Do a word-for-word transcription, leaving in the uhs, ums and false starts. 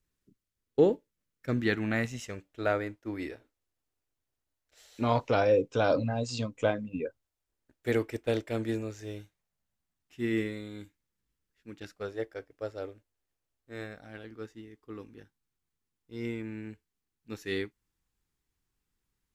o cambiar una decisión clave en tu vida. No, clave, clave, una decisión clave en mi vida. Pero qué tal cambies, no sé, que muchas cosas de acá que pasaron. Eh, a ver, algo así de Colombia. Em, no sé,